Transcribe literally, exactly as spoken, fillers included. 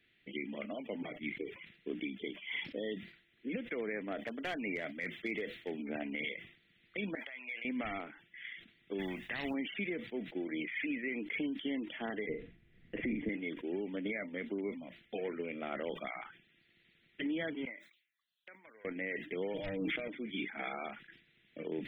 ချိန်ပေါ့နော်ဗမာပြည်ဆိုဟိုဒီချိန်အဲလွတ်တော်ထဲမှာသမ္မတနေရာမဲပေးတဲ့ပုံစံနဲ့အဲ့မတိုင်ခင်လေးမှာဟိုတာဝန်ရှိတဲ့ပုဂ္ဂိုလ်တွေစီစဉ်ခင်းကျင်းထားတဲ့အစီအစဉ်တွေကိုမနေ့ကမဲပေးပွဲမှာပေါ်လွင်လာတော့ကတနည်းအားဖြင့်တမတော်နဲ့ဒေါ်အောင်ဆန်းစုကြည်ဟာဟို